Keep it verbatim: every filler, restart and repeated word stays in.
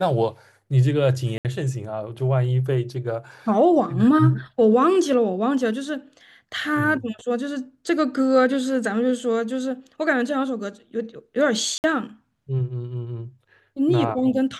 那我你这个谨言慎行啊，就万一被这个逃亡吗？我忘记了，我忘记了，就是他怎嗯么说？就是这个歌，就是咱们就说，就是我感觉这两首歌有有有点像嗯嗯嗯嗯，逆那光跟逃